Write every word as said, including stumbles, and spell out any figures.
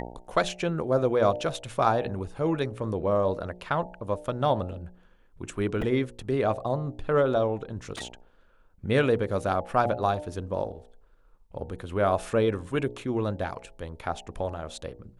question whether we are justified in withholding from the world an account of a phenomenon which we believe to be of unparalleled interest, merely because our private life is involved, or because we are afraid of ridicule and doubt being cast upon our statement.